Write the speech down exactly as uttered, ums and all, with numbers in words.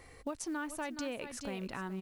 What a nice idea, exclaimed Anne.